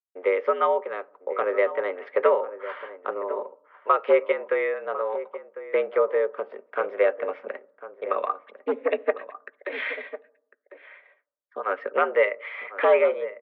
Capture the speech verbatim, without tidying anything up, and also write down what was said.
でそんな大きなお金でやってないんですけど、あのまあ経験という名の勉強という感じでやってますね今は。そうなんですよ。なんで海外に行っ